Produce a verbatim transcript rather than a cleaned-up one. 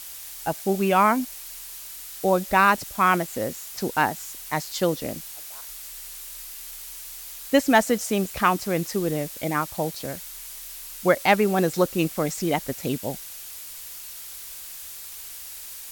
of who we are or God's promises to us as children of God. This message seems counterintuitive in our culture, where everyone is looking for a seat at the table.